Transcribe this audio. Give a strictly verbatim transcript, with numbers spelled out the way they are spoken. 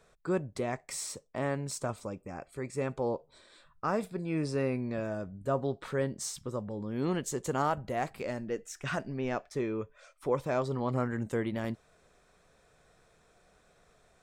good decks and stuff like that. For example, I've been using uh, Double Prince with a balloon. It's it's an odd deck, and it's gotten me up to four thousand one hundred thirty-nine.